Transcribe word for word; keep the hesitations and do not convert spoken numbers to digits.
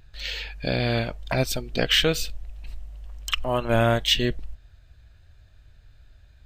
uh, add some textures on the chip